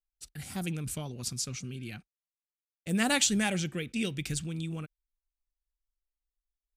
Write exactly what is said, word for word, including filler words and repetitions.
and having them follow us on social media. And that actually matters a great deal, because when you want to